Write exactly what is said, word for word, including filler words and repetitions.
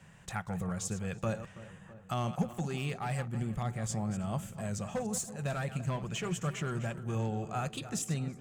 tackle the rest of it. But um, hopefully I have been doing podcasts long enough as a host that I can come up with a show structure that will uh, keep this thing